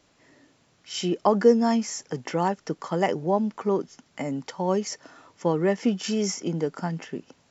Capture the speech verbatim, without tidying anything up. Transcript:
she organised a drive to collect warm clothes and toys for refugees in the country